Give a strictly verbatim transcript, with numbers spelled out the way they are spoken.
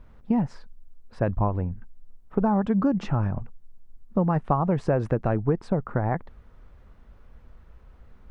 "Yes," said Pauline, "for thou art a good child, though my father says that thy wits are cracked."